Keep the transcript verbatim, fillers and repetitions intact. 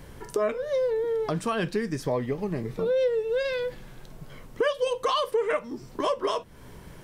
I'm trying to do this while yawning. Please look after him. Blah, blah.